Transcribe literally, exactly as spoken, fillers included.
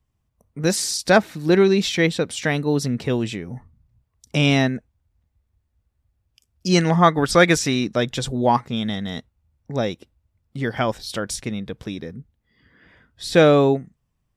this stuff literally straight up strangles and kills you. And in Hogwarts Legacy, like, just walking in it, like, your health starts getting depleted. So